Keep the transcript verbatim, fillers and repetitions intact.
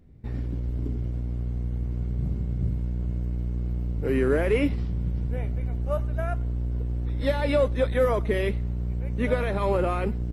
Are you ready? Hey, think I'm close enough? Yeah, you'll, you're okay. You, you got a helmet on.